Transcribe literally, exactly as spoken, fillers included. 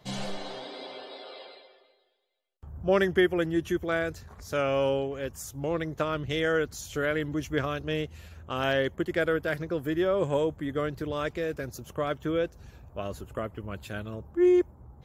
Morning people in YouTube land. So it's morning time here. It's Australian bush behind me. I put together a technical video. Hope you're going to like it and subscribe to it. Well, subscribe to my channel. Beep.